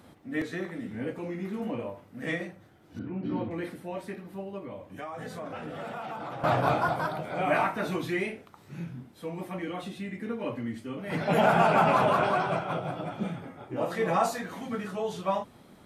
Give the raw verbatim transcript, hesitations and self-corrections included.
Nee, zeker niet. Nee, dat kom je niet zomaar op. Nee. De bloemknop ligt de voorzitter bijvoorbeeld ook al. Ja, dat is waar. Ja, ik dat zo zie. Sommige van die rosjes hier die kunnen ook wel op de wies, toch? Nee. Wat ging hartstikke goed met die grote wand.